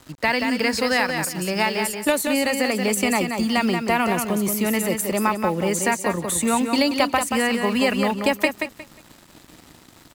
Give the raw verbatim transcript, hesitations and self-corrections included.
evitar el ingreso de armas ilegales, los líderes de la Iglesia en Haití lamentaron las condiciones de extrema pobreza, corrupción y la incapacidad del gobierno que afectan